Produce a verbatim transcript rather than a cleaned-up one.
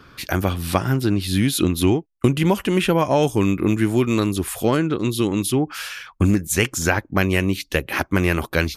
einfach wahnsinnig süß und so. Und die mochte mich aber auch und, und wir wurden dann so Freunde und so und so. Und mit sechs sagt man ja nicht, da hat man ja noch gar nicht